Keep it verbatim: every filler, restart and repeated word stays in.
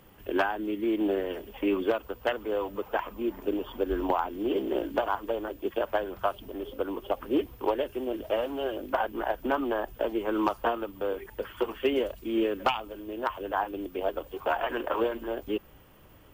العاملين في وزارة التربية وبالتحديد بالنسبة للمعلمين. البارح عندنا اتفاقين خاص بالنسبة للمثقفين، ولكن الآن بعد ما أتممنا هذه المطالب الصنفية في بعض المنح للعاملين بهذا القطاع، الأوان